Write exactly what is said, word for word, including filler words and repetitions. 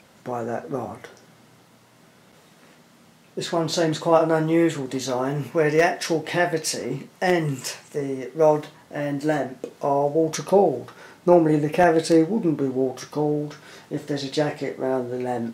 by that rod. This one seems quite an unusual design, where the actual cavity and the rod and lamp are water cooled. Normally the cavity wouldn't be water cooled if there's a jacket round the lamp